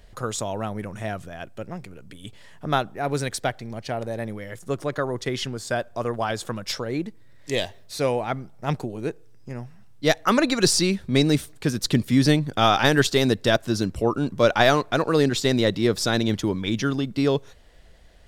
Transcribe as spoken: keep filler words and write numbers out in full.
curse all around. We don't have that, but I'll give it a B. I'm not. I wasn't expecting much out of that anyway. It looked like our rotation was set otherwise from a trade. Yeah. So I'm I'm cool with it. You know. Yeah, I'm gonna give it a C mainly because it's confusing. Uh, I understand that depth is important, but I don't I don't really understand the idea of signing him to a major league deal.